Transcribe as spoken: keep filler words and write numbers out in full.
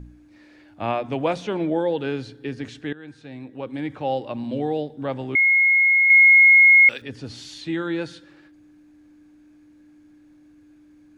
Uh, the Western world is, is experiencing what many call a moral revolution. It's a serious